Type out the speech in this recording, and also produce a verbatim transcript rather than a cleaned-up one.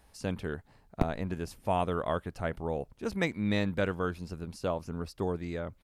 center uh, into this father archetype role. Just make men better versions of themselves and restore the uh,